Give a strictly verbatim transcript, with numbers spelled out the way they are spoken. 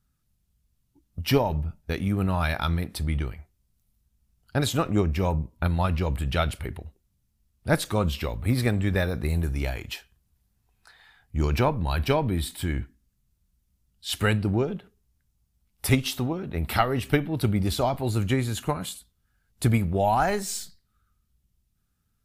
job that you and I are meant to be doing. And it's not your job and my job to judge people. That's God's job. He's going to do that at the end of the age. Your job, my job, is to spread the word, teach the word, encourage people to be disciples of Jesus Christ, to be wise,